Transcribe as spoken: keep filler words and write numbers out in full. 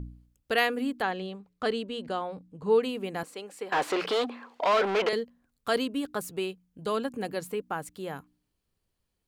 Primary तालीम करीबी गांव घोड़ी विना सिंह से हासिल की और मिडल करीबी कस्बे दौलत नगर से पास किया।